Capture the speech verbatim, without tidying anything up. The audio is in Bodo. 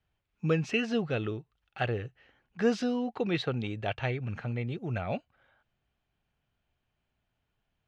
मोनसे जौगालु आरो गोजौ कमिसननि दाथाइ मोनखांनायनि उनाव